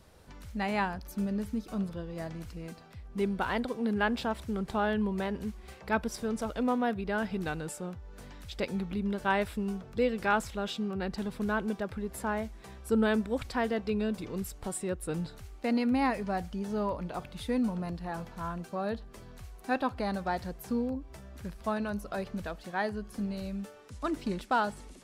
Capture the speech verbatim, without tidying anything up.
Naja, zumindest nicht unsere Realität. Neben beeindruckenden Landschaften und tollen Momenten gab es für uns auch immer mal wieder Hindernisse. Steckengebliebene Reifen, leere Gasflaschen und ein Telefonat mit der Polizei sind nur ein Bruchteil der Dinge, die uns passiert sind. Wenn ihr mehr über diese und auch die schönen Momente erfahren wollt, hört doch gerne weiter zu. Wir freuen uns, euch mit auf die Reise zu nehmen und viel Spaß!